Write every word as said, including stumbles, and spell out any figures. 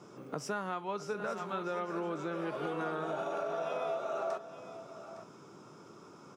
اصلا حواست دست من دارم روزه میخونم.